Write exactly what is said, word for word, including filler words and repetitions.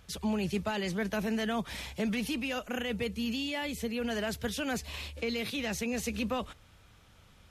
municipales. Berta Centeno, en principio, repetiría y sería una de las personas elegidas en ese equipo